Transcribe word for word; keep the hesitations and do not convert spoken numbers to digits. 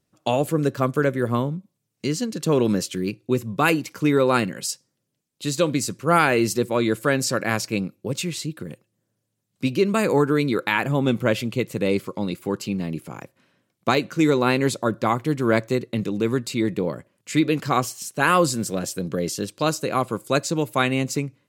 all from the comfort of your home, isn't a total mystery with Byte clear aligners. Just don't be surprised if all your friends start asking, what's your secret? Begin by ordering your at-home impression kit today for only fourteen ninety-five dollars. Byte clear aligners are doctor-directed and delivered to your door. Treatment costs thousands less than braces, plus they offer flexible financing